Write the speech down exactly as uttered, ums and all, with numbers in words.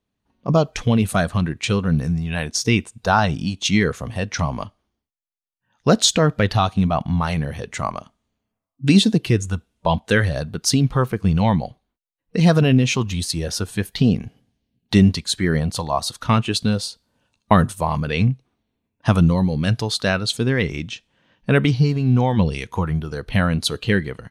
About twenty-five hundred children in the United States die each year from head trauma. Let's start by talking about minor head trauma. These are the kids that bump their head but seem perfectly normal. They have an initial G C S of fifteen, didn't experience a loss of consciousness, aren't vomiting, have a normal mental status for their age, and are behaving normally according to their parents or caregiver.